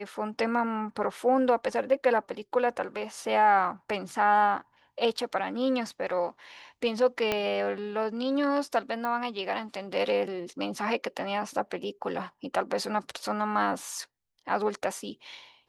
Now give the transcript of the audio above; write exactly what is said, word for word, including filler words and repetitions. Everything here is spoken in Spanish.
fue un tema mm, profundo, a pesar de que la película tal vez sea pensada, hecha para niños, pero pienso que los niños tal vez no van a llegar a entender el mensaje que tenía esta película y tal vez una persona más adulta sí.